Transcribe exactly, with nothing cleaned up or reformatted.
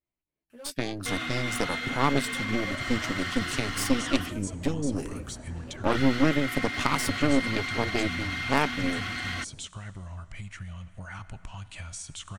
Things are things that are promised to you in the future that you can't see if you do live. Are you living for the possibility of one day being happier? Subscriber on our Patreon or Apple Podcasts subscribe.